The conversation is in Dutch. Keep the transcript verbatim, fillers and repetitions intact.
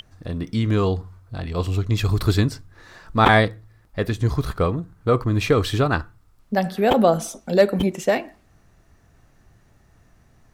En de e-mail, nou, die was ons ook niet zo goed gezind. Maar het is nu goed gekomen. Welkom in de show, Susanna. Dankjewel, Bas. Leuk om hier te zijn.